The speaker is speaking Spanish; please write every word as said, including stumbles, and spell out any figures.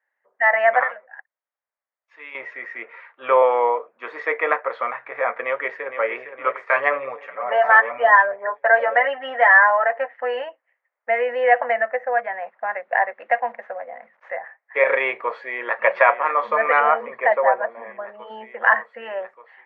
Tarea para el Ajá. hogar. Sí, sí, sí. Lo, yo sí sé que las personas que se han tenido que irse del país lo extrañan mucho, ¿no? Extrañan Demasiado. mucho. Yo, pero yo me divida, ahora que fui, me divida comiendo queso guayanés, con are- arepita con queso guayanés. O sea, Qué rico, sí. Las cachapas no son unas nada sin queso cachapas son guayanés. Las buenísimas. cocidas, Así las es. cocidas.